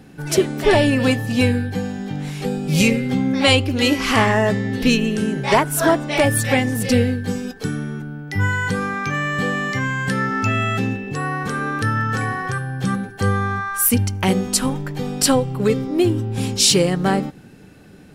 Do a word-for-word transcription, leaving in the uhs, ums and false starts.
to play with you. You make me happy, that's what best friends do. Sit and talk, talk with me, share my